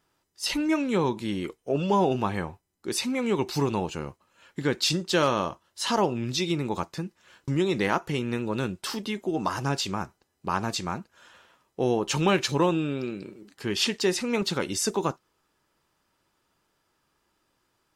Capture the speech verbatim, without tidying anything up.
생명력이 어마어마해요. 그 생명력을 불어넣어줘요. 그러니까 진짜 살아 움직이는 것 같은? 분명히 내 앞에 있는 거는 투디고 만화지만, 만화지만, 어, 정말 저런 그 실제 생명체가 있을 것 같,